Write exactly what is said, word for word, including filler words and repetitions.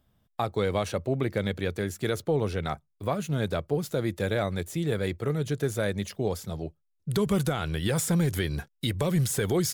Ako je vaša publika neprijateljski raspoložena, važno je da postavite realne ciljeve i pronađete zajedničku osnovu. Dobar dan, ja sam Edwin i bavim se voice